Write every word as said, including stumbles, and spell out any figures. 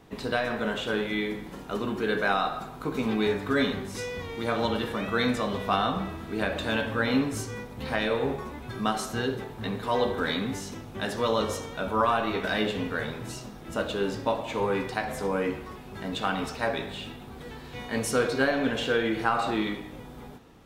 Today I'm going to show you a little bit about cooking with greens. We have a lot of different greens on the farm. We have turnip greens, kale, mustard and collard greens, as well as a variety of Asian greens such as bok choy, tatsoi and Chinese cabbage. And so today I'm going to show you how to